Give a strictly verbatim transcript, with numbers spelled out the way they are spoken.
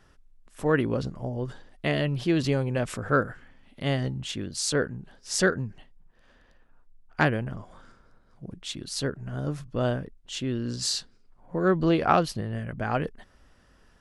forty wasn't old, and he was young enough for her, and she was certain, certain, I don't know what she was certain of, but she was horribly obstinate about it.